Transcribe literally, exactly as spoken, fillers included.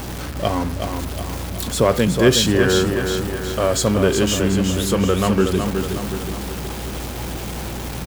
Um, um, um, so I think so this I think year, this year uh, some of the uh, issues, some of the, some of the numbers, that, numbers that